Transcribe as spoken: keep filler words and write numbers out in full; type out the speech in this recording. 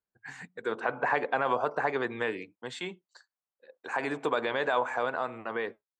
أنت بتحط حاجة أنا باحط حاجة في دماغي ماشي، الحاجة دي بتبقى جماد أو حيوان أو نبات.